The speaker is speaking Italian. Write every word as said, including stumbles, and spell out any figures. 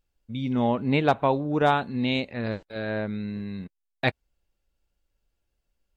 vino né la paura né... Eh, ehm,